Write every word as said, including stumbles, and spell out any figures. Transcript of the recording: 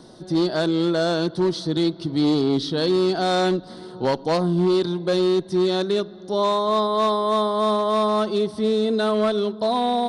ألا تشرك بي شيئا وطهر بيتي للطائفين والقائمين